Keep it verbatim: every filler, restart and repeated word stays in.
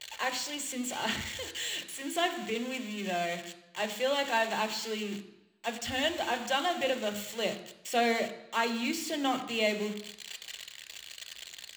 Actually, since I, since I've been with you though, I feel like I've actually, I've turned, I've done a bit of a flip. So I used to not be able,